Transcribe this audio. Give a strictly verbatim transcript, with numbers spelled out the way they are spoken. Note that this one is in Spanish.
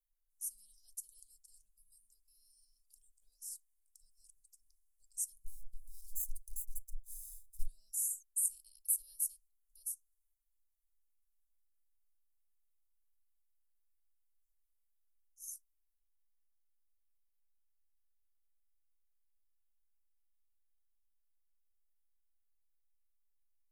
Si vienes a Chile, yo te recomiendo que, que lo pruebes. Te va a quedar gustando. O quizás no, no puedo decir. Pero sí, eh, se ve así, ¿ves? Sí.